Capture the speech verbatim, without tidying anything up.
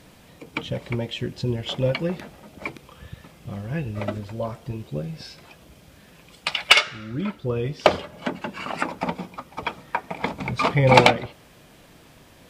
Check and make sure it's in there snugly. Alright, and it is locked in place. Replace this panel right here.